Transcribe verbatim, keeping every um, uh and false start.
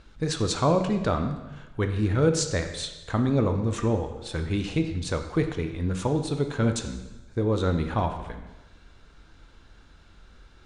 This was hardly done when he heard steps coming along the floor, so he hid himself quickly in the folds of a curtain. There was only half of him.